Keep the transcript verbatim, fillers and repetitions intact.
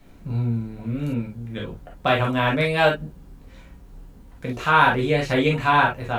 อืมเดี๋ยวไปทำงานแม่งก็เป็นทาสไอ้เหี้ยใช้เยี่ยงทาสไอ้สัส